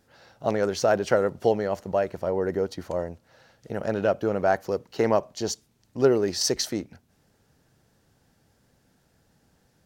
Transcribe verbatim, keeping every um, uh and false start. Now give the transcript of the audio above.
on the other side to try to pull me off the bike if I were to go too far, and you know, ended up doing a backflip, came up just literally six feet.